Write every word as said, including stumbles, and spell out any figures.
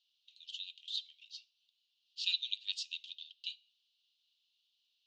nel corso dei prossimi mesi. Salgono i prezzi dei prodotti.